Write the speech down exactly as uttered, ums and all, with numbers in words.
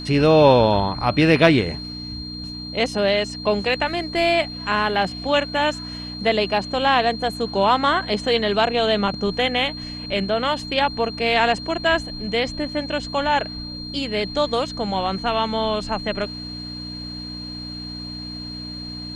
Ha sido a pie de calle. Eso es, concretamente a las puertas de la ikastola Arantzazuko Ama. Estoy en el barrio de Martutene, en Donostia, porque a las puertas de este centro escolar y de todos, como avanzábamos hace aproximadamente